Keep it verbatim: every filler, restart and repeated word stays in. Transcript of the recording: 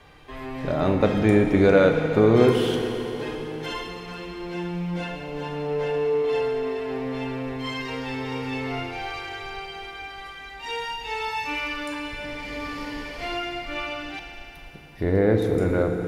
Saya angkat di tiga ratus. Oke, sudah dapat.